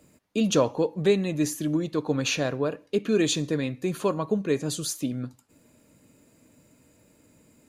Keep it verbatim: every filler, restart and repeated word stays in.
Il gioco venne distribuito come shareware e più recentemente in forma completa su Steam.